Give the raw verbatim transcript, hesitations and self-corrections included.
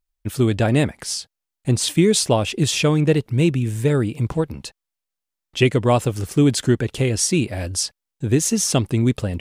in fluid dynamics, and sphere slosh is showing that it may be very important. Jacob Roth of the Fluids Group at K S C adds, "This is something we plan